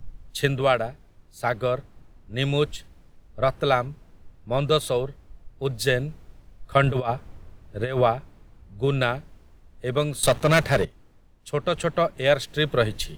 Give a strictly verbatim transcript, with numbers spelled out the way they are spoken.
छिंदवाड़ा, सागर, नीमुच, रतलाम, मंदसौर, उज्जैन, खंडवा, रेवा, गुना एवं सतना ठारे छोट छोट एयर स्ट्रिप रही।